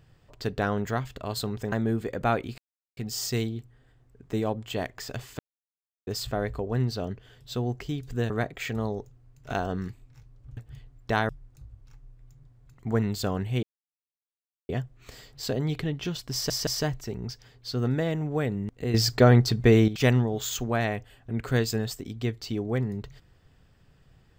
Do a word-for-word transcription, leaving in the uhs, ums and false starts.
to downdraft or something. I move it about, you can see the objects affect the spherical wind zone. So we'll keep the directional um, direct wind zone here. Yeah. So, and you can adjust the settings. So the main wind is going to be general sway and craziness that you give to your wind.